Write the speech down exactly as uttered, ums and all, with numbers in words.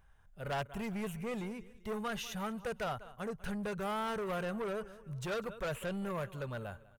रात्री वीज गेली तेव्हा शांतता आणि थंडगार वाऱ्यामुळं जग प्रसन्न वाटलं मला.